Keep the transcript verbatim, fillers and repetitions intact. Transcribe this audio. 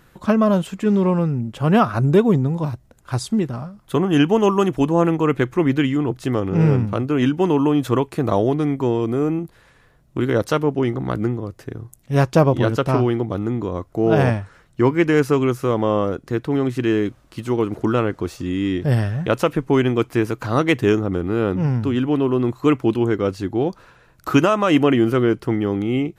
할 만한 수준으로는 전혀 안 되고 있는 것 같, 같습니다. 저는 일본 언론이 보도하는 거를 백 퍼센트 믿을 이유는 없지만은 음. 반대로 일본 언론이 저렇게 나오는 거는 우리가 얕잡아 보인 건 맞는 것 같아요. 얕잡아 보였다. 얕잡혀 보인 건 맞는 것 같고 네. 여기에 대해서 그래서 아마 대통령실의 기조가 좀 곤란할 것이 네. 얕잡혀 보이는 것에 대해서 강하게 대응하면은 음. 또 일본 언론은 그걸 보도해가지고 그나마 이번에 윤석열 대통령이